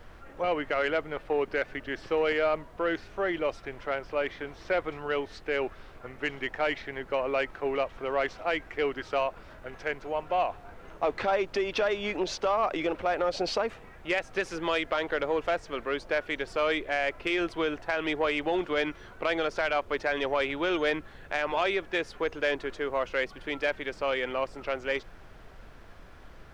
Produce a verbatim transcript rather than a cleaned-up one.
Well, we go eleven and four Defi Gisoi, um, Bruce, three Lost in Translation, seven Real Steel and Vindication, who got a late call up for the race, eight Kill This Art and ten to one Bar. Okay, D J, you can start. Are you going to play it nice and safe? Yes, this is my banker the whole festival, Bruce, Defi Gisoi. Uh, Keels will tell me why he won't win, but I'm going to start off by telling you why he will win. Um, I have this whittled down to a two horse race between Defi Gisoi and Lost in Translation.